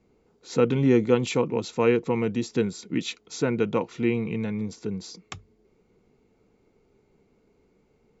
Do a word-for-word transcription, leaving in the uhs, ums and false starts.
Suddenly A gun shot was fired from A distance, which sent the dogs fleeing in an instant